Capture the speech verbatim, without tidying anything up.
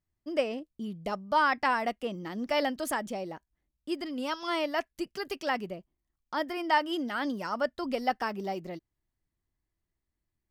ಮುಂದೆ ಈ ಡಬ್ಬಾ ಆಟ ಆಡಕ್ಕೆ ನನ್ಕೈಲಂತೂ ಸಾಧ್ಯ ಇಲ್ಲ. ಇದ್ರ್ ನಿಯಮ ಎಲ್ಲ ತಿಕ್ಲು ತಿಕ್ಲಾಗಿದೆ, ಅದ್ರಿಂದಾಗಿ ನಾನ್ ಯಾವತ್ತೂ ಗೆಲ್ಲಕ್ಕಾಗಿಲ್ಲ ಇದ್ರಲ್ಲಿ.